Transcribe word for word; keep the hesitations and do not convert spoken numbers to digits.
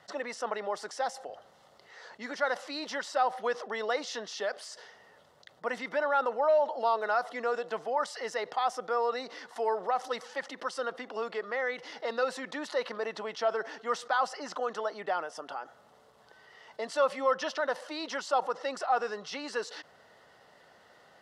it's going to be somebody more successful. You can try to feed yourself with relationships, but if you've been around the world long enough, you know that divorce is a possibility for roughly fifty percent of people who get married, and those who do stay committed to each other, your spouse is going to let you down at some time. And so if you are just trying to feed yourself with things other than Jesus,